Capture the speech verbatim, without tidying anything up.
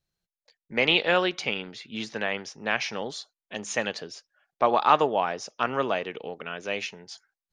Many early teams used the names Nationals and Senators, but were otherwise unrelated organizations.